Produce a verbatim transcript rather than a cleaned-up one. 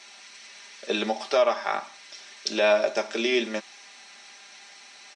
المقترحة لتقليل من